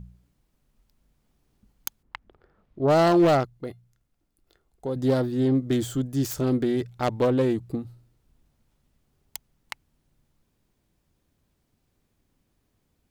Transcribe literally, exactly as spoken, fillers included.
Wang wakpe kodia viem besu disan be abole ikun.